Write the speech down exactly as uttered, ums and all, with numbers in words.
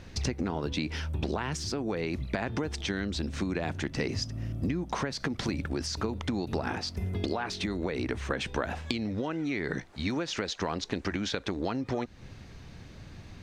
Technology blasts away bad breath germs and food aftertaste. New Crest Complete with Scope Dual Blast. Blast your way to fresh breath. In one year, U S restaurants can produce up to one point